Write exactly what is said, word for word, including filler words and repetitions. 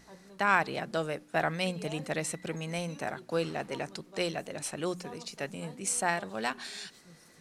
Target, dove veramente l'interesse preminente era quella della tutela della salute dei cittadini di Servola,